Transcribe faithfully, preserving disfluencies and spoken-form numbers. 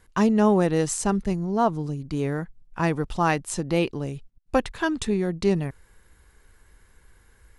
"I know it is something lovely, dear," I replied sedately, "but come to your dinner."